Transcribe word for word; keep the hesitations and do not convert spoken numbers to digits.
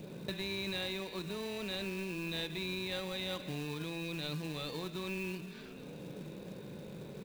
الذين يؤذون النبي ويقولون هو أذن